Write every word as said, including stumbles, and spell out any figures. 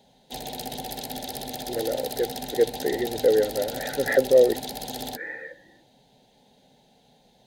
لا لا بجد بجد جامد أوي، أنا باحبه أوي.